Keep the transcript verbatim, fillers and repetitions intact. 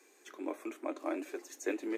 Ich komme auf fünf mal dreiundvierzig Zentimeter.